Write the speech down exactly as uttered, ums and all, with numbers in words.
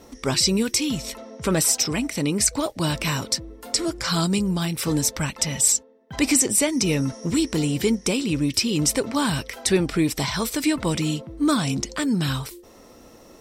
brushing your teeth, from a strengthening squat workout to a calming mindfulness practice. Because at Zendium, we believe in daily routines that work to improve the health of your body, mind, and mouth.